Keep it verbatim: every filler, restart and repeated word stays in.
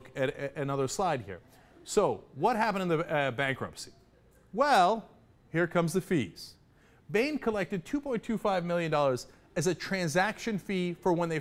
at, at another slide here. So what happened in the uh, bankruptcy? Well, here comes the fees. Bain collected two point two five million dollars as a transaction fee for when they